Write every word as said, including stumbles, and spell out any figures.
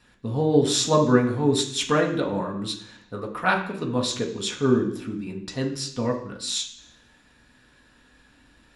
The whole slumbering host sprang to arms, and the crack of the musket was heard through the intense darkness.